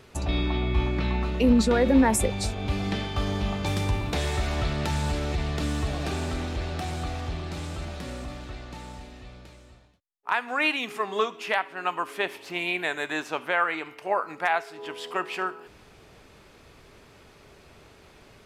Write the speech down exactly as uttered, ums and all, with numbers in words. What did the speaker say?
Enjoy the message. I'm reading from Luke chapter number fifteen, and it is a very important passage of Scripture.